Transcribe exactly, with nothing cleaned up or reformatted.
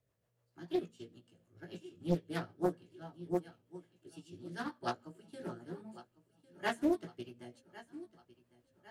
Смотрите, некие окружающие мир биологии, физиологии, посещение зоопарков и террариумов, просмотр передач, просмотр передач.